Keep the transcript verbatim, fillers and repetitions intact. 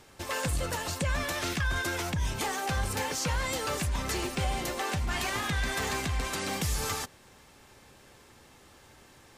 После дождя я возвращаюсь, теперь любовь моя.